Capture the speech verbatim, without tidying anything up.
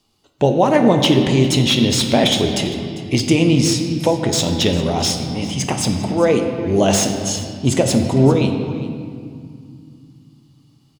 But what I want you to pay attention especially to is Danny's focus on generosity. Man, he's got some great lessons. He's got some great